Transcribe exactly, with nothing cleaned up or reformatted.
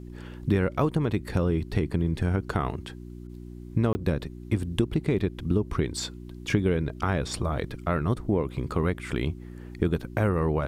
they are automatically taken into account. Note that if duplicated blueprints trigger an I S light are not working correctly, you get error